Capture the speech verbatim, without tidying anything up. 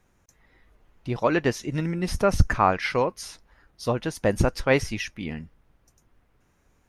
Die Rolle des Innenministers Carl Schurz sollte Spencer Tracy spielen.